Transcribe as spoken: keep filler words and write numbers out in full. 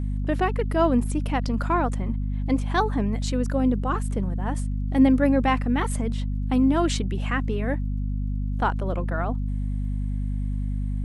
But if I could go and see Captain Carlton and tell him that she was going to Boston with us, and then bring her back a message, I know she'd be happier," thought the little girl.